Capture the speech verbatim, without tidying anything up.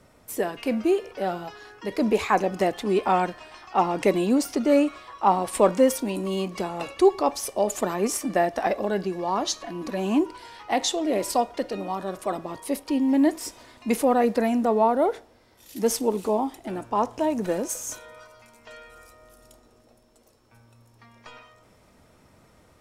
Uh, could be, uh, the could be halab that we are uh, gonna use today. Uh, for this we need uh, two cups of rice that I already washed and drained. Actually I soaked it in water for about fifteen minutes before I drain the water. This will go in a pot like this.